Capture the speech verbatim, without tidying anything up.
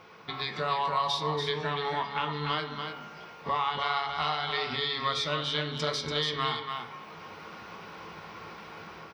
عبدك ورسولك محمد وعلى آله وسلم تسليما.